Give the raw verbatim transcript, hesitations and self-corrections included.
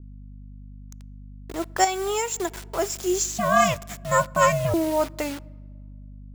ну конечно восхищает на полеты.